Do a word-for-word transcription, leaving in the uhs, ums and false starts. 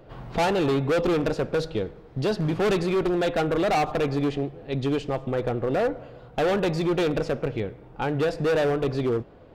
Finally, go through interceptors here. Just before executing my controller, after execution execution of my controller, I want to execute an interceptor here, and just there I want to execute.